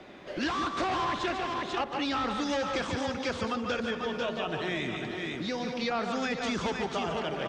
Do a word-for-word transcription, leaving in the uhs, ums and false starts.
लाखों आशिक अपनी आरजुओं के खून के समंदर में मुंतजम हैं। ये उनकी आरजुएं चीखो पुकार कर रही हैं।